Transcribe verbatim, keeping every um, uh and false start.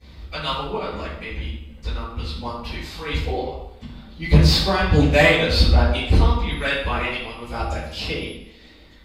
another word, like maybe the numbers one, two, three, four. You can scramble data so that it can't be read by anyone without that key.